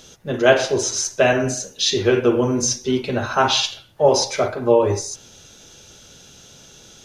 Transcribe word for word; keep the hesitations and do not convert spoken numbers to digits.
In a dreadful suspense, she heard the woman speak in a hushed, awestruck voice.